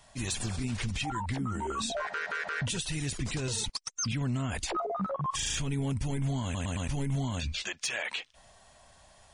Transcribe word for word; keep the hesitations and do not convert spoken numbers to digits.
is for being computer gurus. Just hate us because you're not. twenty-one point one point one The Tech.